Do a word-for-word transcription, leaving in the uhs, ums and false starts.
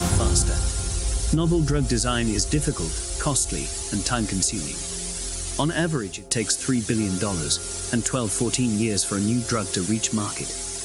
faster. Novel drug design is difficult, costly, and time-consuming. On average, it takes three billion dollars and twelve to fourteen years for a new drug to reach market.